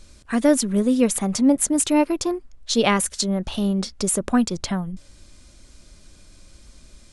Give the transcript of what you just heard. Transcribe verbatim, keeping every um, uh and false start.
"Are those really your sentiments, Mister Egerton?" she asked in a pained, disappointed tone.